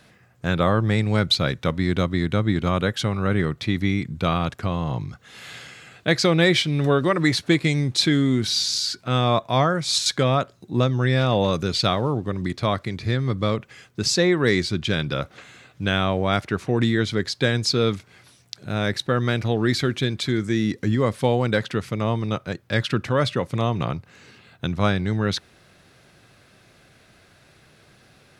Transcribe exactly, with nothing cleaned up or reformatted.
and our main website, w w w dot x zone radio t v dot com. X Zone Nation, we're going to be speaking to uh, R. Scott Lemriel this hour. We're going to be talking to him about the Say Raise agenda. Now, after forty years of extensive uh, experimental research into the U F O and extra phenomena, extraterrestrial phenomenon, and via numerous